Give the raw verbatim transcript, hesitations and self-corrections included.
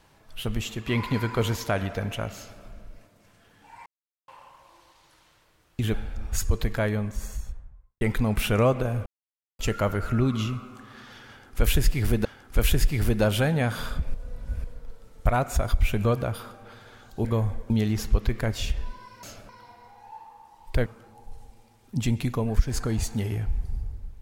żebyście pięknie wykorzystali ten czas. I że spotykając piękną przyrodę, ciekawych ludzi, we wszystkich, wyda- we wszystkich wydarzeniach, pracach, przygodach, umieli spotykać tak, dzięki komu wszystko istnieje.